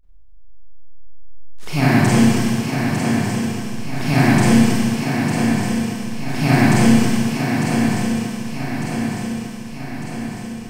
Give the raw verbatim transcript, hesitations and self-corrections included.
Parenting, parenting, parenting, parenting, parenting, parenting, parenting, parenting.